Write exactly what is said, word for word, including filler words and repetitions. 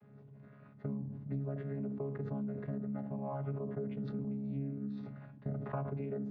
So we like to focus on the kind of methodological approaches that we use to propagate